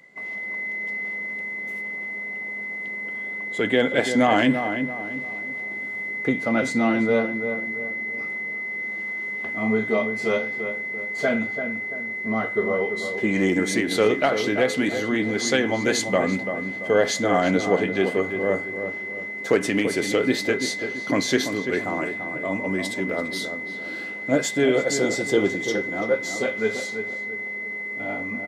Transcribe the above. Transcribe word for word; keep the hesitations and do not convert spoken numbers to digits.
So again, S nine, peaked on S nine there, and we've got uh, ten microvolts P D in the receiver. So actually the S meter is reading the same on this band for S nine as what it did for uh, twenty meters. So at least it's consistently high on, on these two bands. Let's do a sensitivity check now. Let's set this. Um,